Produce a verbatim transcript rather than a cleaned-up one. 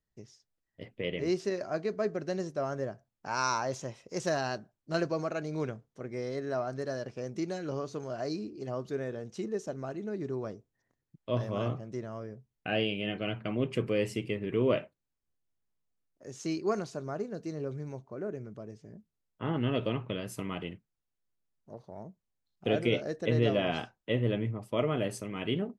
Es. Y Esperemos. dice, ¿a qué país pertenece esta bandera? Ah, esa, es- esa no le podemos errar ninguno, porque es la bandera de Argentina, los dos somos de ahí, y las opciones eran Chile, San Marino y Uruguay. Además de Ojo, Argentina, obvio. alguien que no conozca mucho puede decir que es de Uruguay. Eh, Sí, bueno, San Marino tiene los mismos colores, me parece, ¿eh? Ah, no la conozco la de San Marino. Ojo. A ¿Pero ver, qué? esta ¿Es de léela vos. la, es de la misma forma la de San Marino?